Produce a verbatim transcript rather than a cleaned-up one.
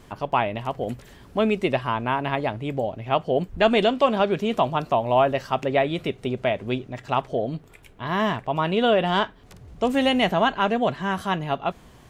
เข้าไปนะครับผมไม่มีติดฐานะนะฮะอย่างที่บอกนะครับผมดาเมจเริ่มต้นนะครับอยู่ที่ สองพันสองร้อย เลยครับระยะยี่สิบตีแปดวินะครับผมอ่าประมาณนี้เลยนะฮะตัวฟิเลนเนี่ยสามารถอัพได้หมดห้าขั้นนะครับ